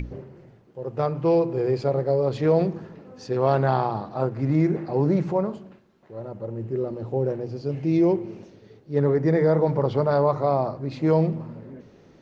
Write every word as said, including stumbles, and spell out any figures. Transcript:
Por tanto, desde esa recaudación se van a adquirir audífonos que van a permitir la mejora en ese sentido. Y en lo que tiene que ver con personas de baja visión,